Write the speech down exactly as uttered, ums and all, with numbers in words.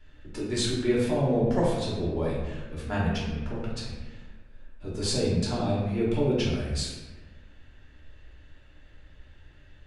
that this would be a far more profitable way of managing the property. At the same time, he apologised.